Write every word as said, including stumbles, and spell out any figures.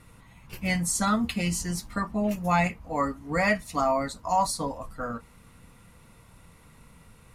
In some cases, purple, white, or red flowers also occur.